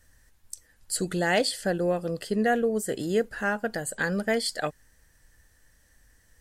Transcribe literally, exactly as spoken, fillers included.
Zugleich verloren kinderlose Ehepaare das Anrecht auf